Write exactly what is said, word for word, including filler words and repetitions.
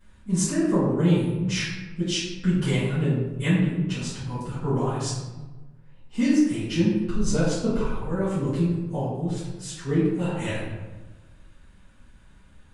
Instead of a range which began and ended just above the horizon, his agent possessed the power of looking almost straight ahead.